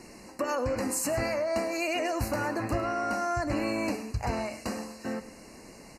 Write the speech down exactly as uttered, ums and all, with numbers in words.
Boat and sail, find a bunny.